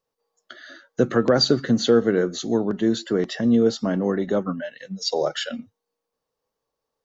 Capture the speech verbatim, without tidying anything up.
The Progressive Conservatives were reduced to a tenuous minority government in this election.